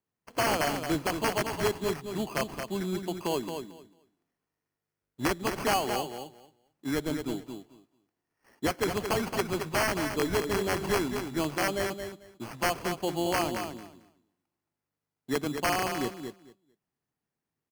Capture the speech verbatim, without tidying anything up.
Staram, by zachować jedność ducha w wspólnym pokoju. Jedno ciało i jeden duch. Jak też zostaliście wezwani do jednej nadziei związanej z waszym powołaniem. Jeden Pan jest